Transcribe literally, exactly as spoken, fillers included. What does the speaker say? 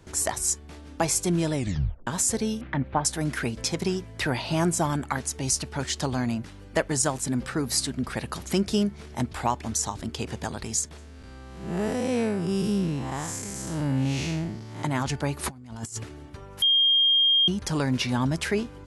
success by stimulating curiosity and fostering creativity through a hands-on arts-based approach to learning that results in improved student critical thinking and problem-solving capabilities. And algebraic formulas to learn geometry,